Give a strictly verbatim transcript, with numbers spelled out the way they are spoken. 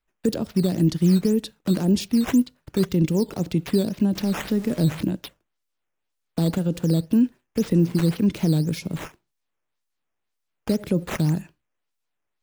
wird auch wieder entriegelt und anschließend durch den Druck auf die Türöffnertaste geöffnet. Weitere Toiletten befinden sich im Kellergeschoss. Der Clubsaal.